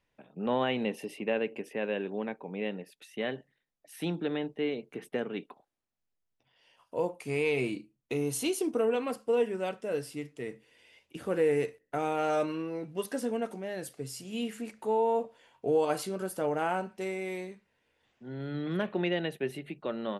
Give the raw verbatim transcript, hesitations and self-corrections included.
No hay necesidad de que sea de alguna comida en especial, simplemente que esté rico. Ok, eh, sí, sin problemas puedo ayudarte a decirte. Híjole, am, ¿buscas alguna comida en específico o así un restaurante? Mm, Una comida en específico no,